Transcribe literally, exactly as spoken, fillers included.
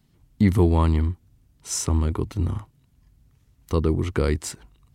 i wołaniem z samego dna. Tadeusz Gajcy.